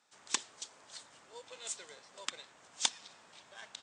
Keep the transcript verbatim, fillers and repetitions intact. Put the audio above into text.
Open up the wrist. Open it. Back.